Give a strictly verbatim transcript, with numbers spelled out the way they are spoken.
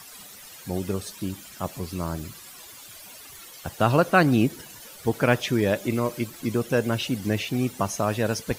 moudrosti a poznání. A tahle ta nit pokračuje i, no, i, i do té naší dnešní pasáže, respektive